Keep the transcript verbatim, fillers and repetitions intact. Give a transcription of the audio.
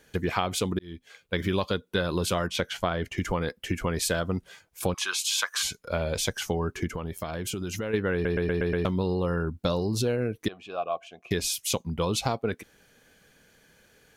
If you have somebody, like if you look at uh, Lazard six five, two twenty, two twenty-seven, Funchess six four, two twenty-five. So there's very, very, very, very similar builds there. It gives you that option in case something does happen.